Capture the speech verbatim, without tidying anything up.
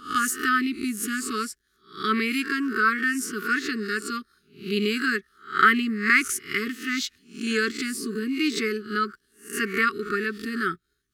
pasta आनी pizza sauce, American garden सफरचंदाचो vinegar आनी max एअरफ्रेश क्लिअरचे सुगंधी जेल नग सद्या उपलब्ध ना,